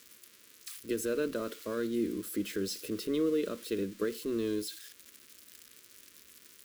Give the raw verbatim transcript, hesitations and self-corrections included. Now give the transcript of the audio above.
Gazeta dot R U features continually updated breaking news,